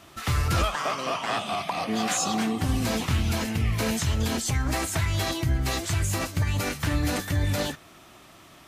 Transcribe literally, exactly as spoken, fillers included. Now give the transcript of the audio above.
流星雨变成年少的酸饮，变成素白的咕噜咕噜。